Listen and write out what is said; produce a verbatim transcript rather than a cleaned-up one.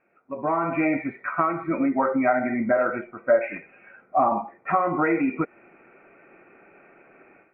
LeBron James is constantly working out and getting better at his profession. Um, Tom Brady put